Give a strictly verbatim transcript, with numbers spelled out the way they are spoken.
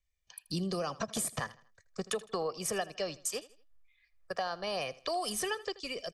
인도랑 파키스탄. 그쪽도 이슬람이 껴있지. 그 다음에 또 이슬람들끼리,